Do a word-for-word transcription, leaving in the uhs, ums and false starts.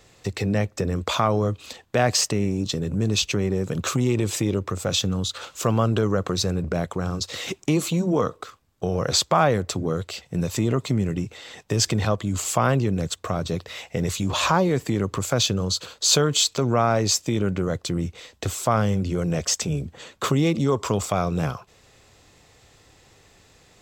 to connect and empower backstage and administrative and creative theater professionals from underrepresented backgrounds. If you work or aspire to work in the theater community, this can help you find your next project. And if you hire theater professionals, search the Rise Theater Directory to find your next team. Create your profile now.